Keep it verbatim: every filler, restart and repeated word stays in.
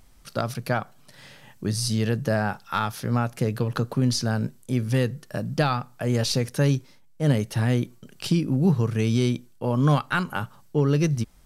South Africa. wasiiradda caafimaadka ee gobolka Queensland Yvette Da ayaa sheegtay inay tahay kii ugu horeeyay oo noocan ah oo laga